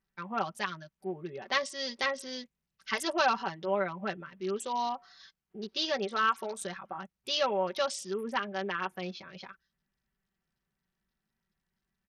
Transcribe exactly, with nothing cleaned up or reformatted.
人会有这样的顾虑啊，但是但是还是会有很多人会买。比如说，你第一个你说它风水好不好？第一个我就实物上跟大家分享一下。